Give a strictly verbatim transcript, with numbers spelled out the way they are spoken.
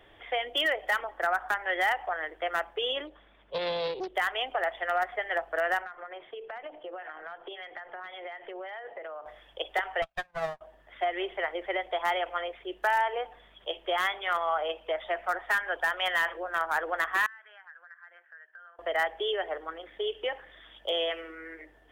En ese sentido estamos trabajando ya con el tema P I L eh, y también con la renovación de los programas municipales que, bueno, no tienen tantos años de antigüedad, pero están prestando servicio en las diferentes áreas municipales. Este año este, reforzando también algunos, algunas áreas, algunas áreas sobre todo operativas del municipio. Eh,